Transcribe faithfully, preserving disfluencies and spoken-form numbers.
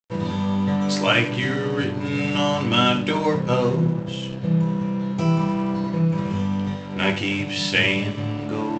It's like you're written on my doorpost, and I keep saying go.